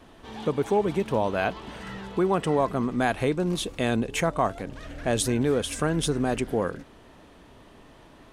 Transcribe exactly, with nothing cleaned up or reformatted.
But before we get to all that, we want to welcome Matt Havens and Chuck Arkin as the newest Friends of the Magic Word.